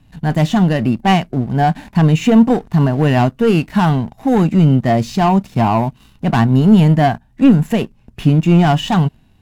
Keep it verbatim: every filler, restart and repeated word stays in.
那在上个礼拜五呢，他们宣布他们为了要对抗货运的萧条，要把明年的运费平均要上